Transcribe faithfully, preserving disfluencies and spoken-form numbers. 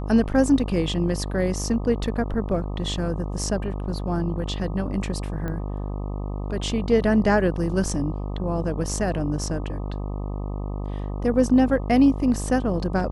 On the present occasion, Miss Grace simply took up her book to show that the subject was one which had no interest for her, but she did undoubtedly listen to all that was said on the subject. There was never anything settled about